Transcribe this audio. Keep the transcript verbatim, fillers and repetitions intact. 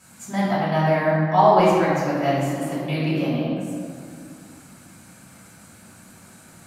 Then another always brings with it a sense of new beginnings.